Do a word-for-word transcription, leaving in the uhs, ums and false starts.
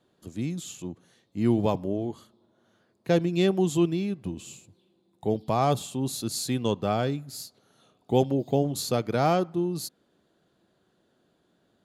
serviço e o amor, caminhemos unidos, com passos sinodais, como consagrados